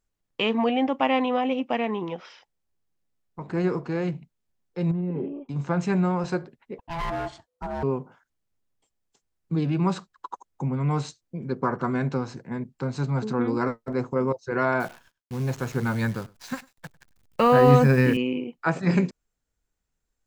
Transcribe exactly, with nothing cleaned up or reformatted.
Es muy lindo para animales y para niños. Ok, ok. En mi Sí. infancia no, o sea, eh, o- vivimos c- como en unos departamentos, entonces nuestro Ujú. lugar de juegos era un estacionamiento. Ahí Oh, se sí. hacían